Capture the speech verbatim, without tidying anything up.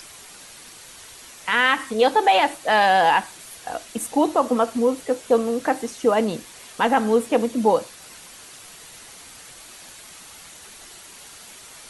Ah, sim, eu também as- ah, as- escuto algumas músicas que eu nunca assisti o anime, mas a música é muito boa.